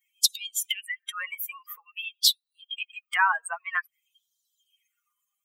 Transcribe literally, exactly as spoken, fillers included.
It doesn't do anything for me. It, it, it does. I mean, I